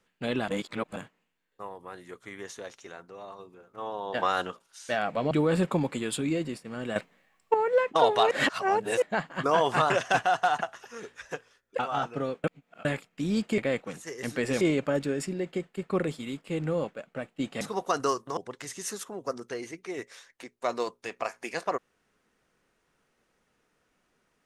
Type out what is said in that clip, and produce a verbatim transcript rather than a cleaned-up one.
No es la ley que lo paga. No, mano, yo que hoy estoy alquilando abajo, weón. No, Ya, mano. vea, vamos, yo voy a hacer como que yo soy ella y usted me va a hablar. Hola, No, ¿cómo parce, jamás de- estás? No, mano. Ah, ah, Mano. pero practique, haga de cuenta. Ese- ese- Empecemos. Sí, para yo decirle que, que corregir y que no, pra- practique. Es como cuando, no, porque es que eso es como cuando te dicen que, que cuando te practicas para